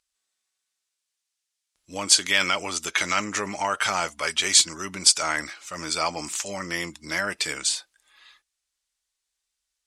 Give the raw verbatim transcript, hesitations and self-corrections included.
Once again, that was The Conundrum Archive by Jason Rubinstein from his album Four Named Narratives.